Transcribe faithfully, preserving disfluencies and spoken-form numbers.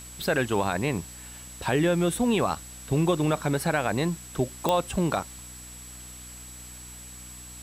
흡사를 좋아하는 반려묘 송이와 동거동락하며 살아가는 독거 총각.